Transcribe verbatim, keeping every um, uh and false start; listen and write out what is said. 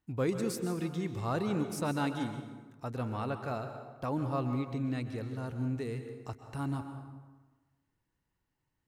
ಬೈಜೂಸ್ನವ್ರಿಗಿ ಭಾರೀ ನುಕ್ಸಾನಾಗಿ ಅದ್ರ ಮಾಲಕ town hall ಮೀಟಿಂಗ್ನ್ಯಾಗ್ ಎಲ್ಲಾರ್ ಮುಂದೆ ಅತ್ತಾನ.